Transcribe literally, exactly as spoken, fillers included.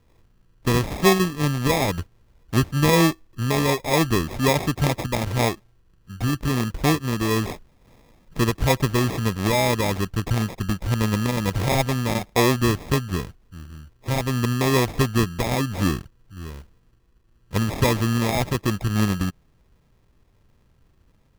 that are fully in red with no male elders. He also talks about how deeply important it is for the cultivation of red as it pertains to becoming a man, of having that older figure, mm-hmm. having the male figure guide you. Yeah. And he says in the African community,